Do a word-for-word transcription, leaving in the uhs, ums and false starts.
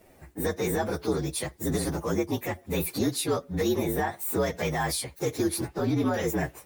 Zato je izabrao Turudića za državnog odvjetnika da isključivo brine za svoje pajdaše. To je ključno, to ljudi moraju znati.